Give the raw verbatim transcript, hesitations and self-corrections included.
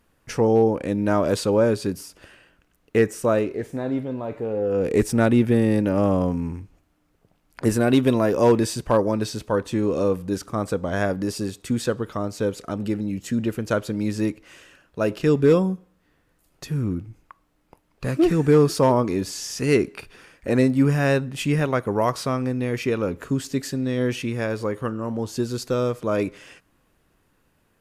Troll and now S O S. It's it's like it's not even like a it's not even um it's not even like, oh, this is part one, this is part two of this concept I have. This is two separate concepts. I'm giving you two different types of music. Like Kill Bill, dude, that Kill Bill song is sick. And then you had, she had like a rock song in there. She had like acoustics in there. She has like her normal S Z A stuff. Like,